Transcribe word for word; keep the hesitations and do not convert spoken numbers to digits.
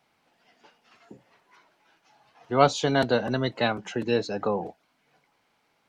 He was seen at the enemy camp three days ago.